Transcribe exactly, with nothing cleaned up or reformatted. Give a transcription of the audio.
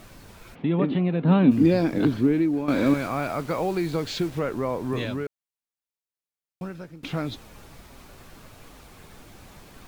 So you're watching it, it at home? Yeah, it was really wild. I mean, I, I got all these like Super eight roll. Yeah. I wonder if they can trans.